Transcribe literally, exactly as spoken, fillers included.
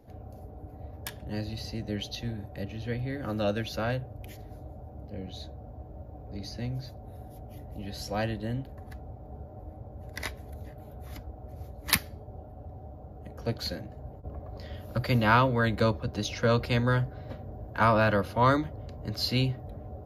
And as you see, there's two edges right here. On the other side, there's these things. You just slide it in. It clicks in. Okay, now we're gonna go put this trail camera out at our farm and see